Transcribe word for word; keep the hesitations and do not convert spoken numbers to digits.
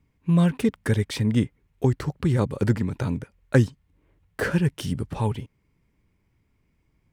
Market ꯀꯔꯦꯛꯁꯟꯒꯤ ꯑꯣꯏꯊꯣꯛꯄ ꯌꯥꯕ ꯑꯗꯨꯒꯤ ꯃꯇꯥꯡꯗ ꯑꯩ ꯈꯔ ꯀꯤꯕ ꯐꯥꯎꯔꯤ꯫